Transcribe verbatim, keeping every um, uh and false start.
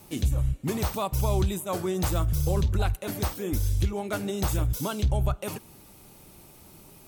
Mini papa uliza winja, all black everything, Kilwanga ninja, money over every